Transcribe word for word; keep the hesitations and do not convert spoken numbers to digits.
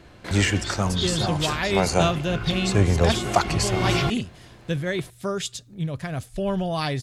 You should clone yourself. Is the rise of the pain so you can go fuck yourself. Like me. The very first, you know, kind of formalized